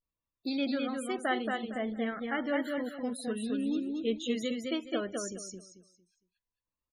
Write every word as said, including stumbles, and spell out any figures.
Il est devancé par les Italiens Adolfo Consolini et Giuseppe Tozzi.